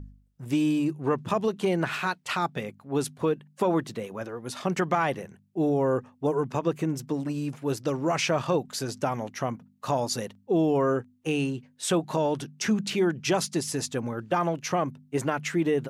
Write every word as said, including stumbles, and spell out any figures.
the Republican hot topic was put forward today, whether it was Hunter Biden or what Republicans believe was the Russia hoax, as Donald Trump calls it, or a so-called two-tier justice system where Donald Trump is not treated